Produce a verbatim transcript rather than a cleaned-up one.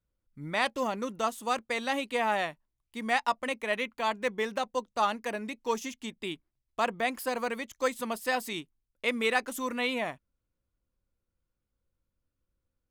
ਮੈਂ ਤੁਹਾਨੂੰ ਦਸ ਵਾਰ ਪਹਿਲਾਂ ਹੀ ਕਿਹਾ ਹੈ ਕਿ ਮੈਂ ਆਪਣੇ ਕ੍ਰੈਡਿਟ ਕਾਰਡ ਦੇ ਬਿੱਲ ਦਾ ਭੁਗਤਾਨ ਕਰਨ ਦੀ ਕੋਸ਼ਿਸ਼ ਕੀਤੀ ਪਰ ਬੈਂਕ ਸਰਵਰ ਵਿੱਚ ਕੋਈ ਸਮੱਸਿਆ ਸੀ। ਇਹ ਮੇਰਾ ਕਸੂਰ ਨਹੀਂ ਹੈ!